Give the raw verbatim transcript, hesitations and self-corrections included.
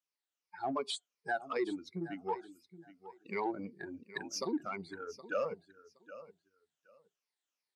how much that item is going to be worth, you know, and, and, and sometimes they're a dud.